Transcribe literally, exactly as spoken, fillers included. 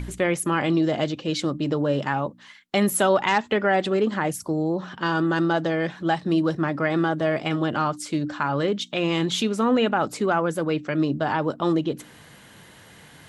was very smart and knew that education would be the way out. And so after graduating high school, um, my mother left me with my grandmother and went off to college. And she was only about two hours away from me, but I would only get to